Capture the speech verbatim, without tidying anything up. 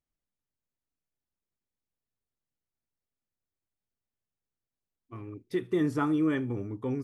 嗯，电电商，因为我们公